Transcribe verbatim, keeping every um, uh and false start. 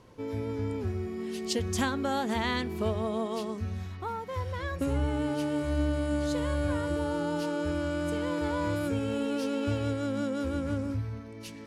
should tumble and fall. All the mountains should crumble to the sea.